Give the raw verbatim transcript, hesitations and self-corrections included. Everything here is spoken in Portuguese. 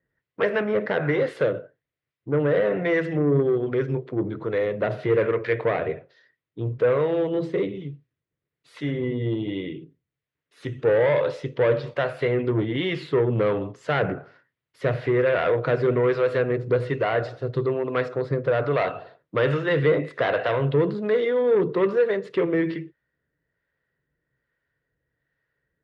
Mas na minha cabeça, não é mesmo o mesmo público, né, da feira agropecuária. Então, não sei se se, po se pode estar sendo isso ou não, sabe? Se a feira ocasionou o esvaziamento da cidade, tá todo mundo mais concentrado lá. Mas os eventos, cara, estavam todos meio. Todos os eventos que eu meio que